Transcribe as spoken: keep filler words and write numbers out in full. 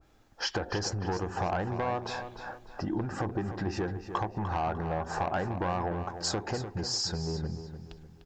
Stattdessen wurde vereinbart, die unverbindliche Kopenhagener Vereinbarung zur Kenntnis zu nehmen.